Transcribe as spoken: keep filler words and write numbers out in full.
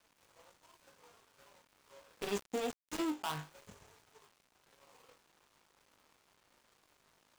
песня симпа